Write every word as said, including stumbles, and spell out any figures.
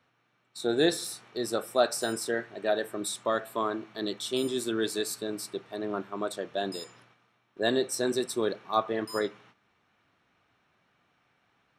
So this is a flex sensor. I got it from SparkFun, and it changes the resistance depending on how much I bend it. Then it sends it to an op amp rate